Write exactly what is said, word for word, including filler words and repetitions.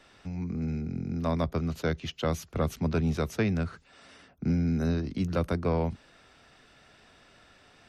No, na pewno co jakiś czas prac modernizacyjnych i dlatego